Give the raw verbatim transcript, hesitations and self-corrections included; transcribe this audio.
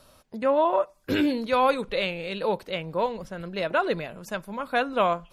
Ja, jag har gjort en, eller åkt en gång och sen blev det aldrig mer. Och sen får man själv dra